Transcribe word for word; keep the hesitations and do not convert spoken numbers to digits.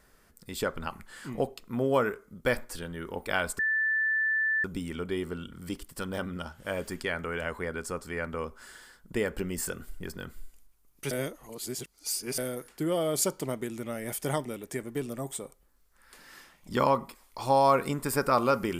i Köpenhamn. Mm. Och mår bättre nu och är stabil, och det är väl viktigt att nämna, eh, tycker jag ändå i det här skedet, så att vi ändå, det är premissen just nu. Precis. Du har sett de här bilderna i efterhand, eller tv-bilderna också? Jag har inte sett alla bilder